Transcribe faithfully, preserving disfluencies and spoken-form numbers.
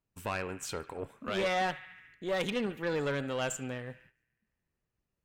violent circle, right? Yeah. Yeah, he didn't really learn the lesson there.